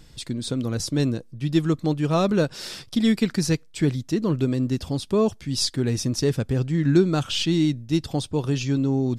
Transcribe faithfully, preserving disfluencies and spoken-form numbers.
puisque nous sommes dans la semaine du développement durable, qu'il y a eu quelques actualités dans le domaine des transports, puisque la S N C F a perdu le marché des transports régionaux